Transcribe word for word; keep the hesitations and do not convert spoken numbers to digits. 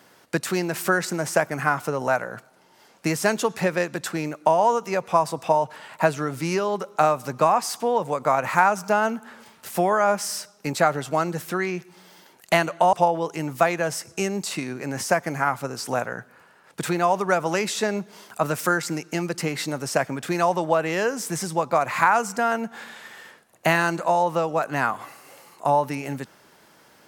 between the first and the second half of the letter. The essential pivot between all that the Apostle Paul has revealed of the gospel, of what God has done for us in chapters one to three, and all Paul will invite us into in the second half of this letter. Between all the revelation of the first and the invitation of the second. Between all the what is, this is what God has done, and all the what now, all the invitation.